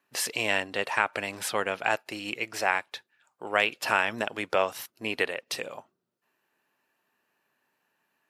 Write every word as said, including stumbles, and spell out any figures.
and it happening sort of at the exact right time that we both needed it to.